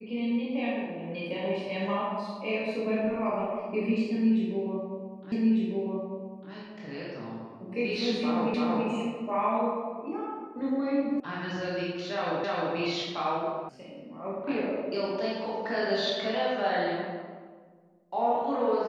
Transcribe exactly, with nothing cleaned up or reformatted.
Pequenino em terra, né, em terra extrema-altos é super provável. Eu vi isto em Lisboa, Ai. em Lisboa. Ai, credo. O que é que faziam Bicho-pau. com o bicho-pau? Yeah, no meio de Ai, mas eu digo já o já o bicho-pau, sim, é o ai, pior. ele tem com cada escaravelho horroroso.